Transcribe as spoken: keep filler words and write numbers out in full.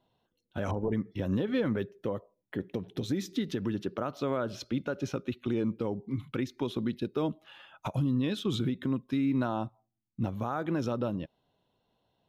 A ja hovorím, ja neviem, veď to, to, to zistíte, budete pracovať, spýtate sa tých klientov, prispôsobíte to a oni nie sú zvyknutí na, na vágne zadania.